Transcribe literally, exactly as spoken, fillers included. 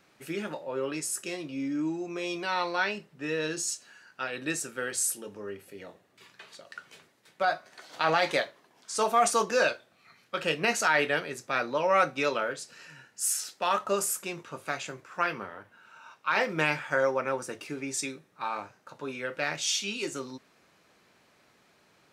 If you have oily skin, you may not like this. Uh, it is a very slippery feel. So, but I like it. So far, so good. Okay, next item is by Laura Gehlers, Sparkle Skin Perfection Primer. I met her when I was at Q V C uh, a couple years back. She is a